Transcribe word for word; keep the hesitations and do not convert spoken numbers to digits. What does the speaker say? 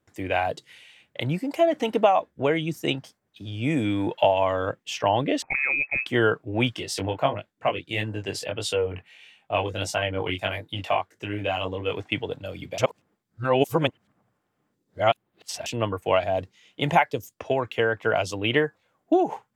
through that. And you can kind of think about where you think you are strongest, your weakest. And we'll kind of probably end this episode uh, with an assignment where you kind of you talk through that a little bit with people that know you better. For me, session number four, I had impact of poor character as a leader. Whew,